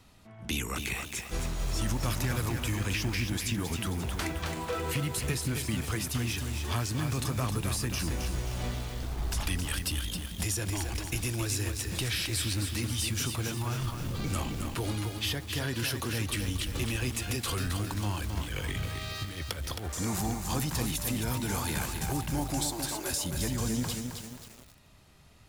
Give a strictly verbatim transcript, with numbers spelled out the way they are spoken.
B-Rocket. Si vous partez à l'aventure et changez de style au retour, Philips S neuf mille Prestige rase même votre barbe de sept jours. Des myrtilles, des amandes et des noisettes cachées sous un délicieux chocolat noir? Non, pour nous, chaque carré de chocolat est unique et mérite d'être longuement admiré. Mais pas trop. Nouveau Revitalist Filler de L'Oréal, hautement concentré en acide hyaluronique